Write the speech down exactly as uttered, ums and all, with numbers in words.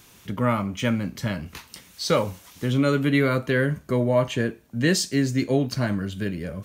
DeGrom Gem Mint ten. So, there's another video out there. Go watch it. This is the old timers video.